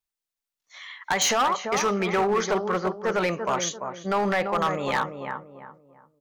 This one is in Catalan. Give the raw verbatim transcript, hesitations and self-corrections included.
Això és un millor ús del producte de l'impost, no una economia.